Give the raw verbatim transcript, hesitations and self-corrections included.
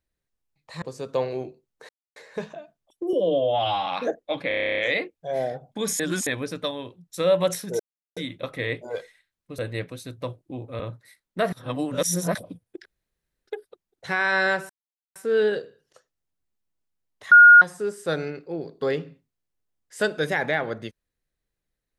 它不是动物。哇，OK，呃，不是人也不是动物，这么刺是激，OK，是，不是人也不是动物，呃，那很物那是啥？它是它是生物，对。生，等下，等下，我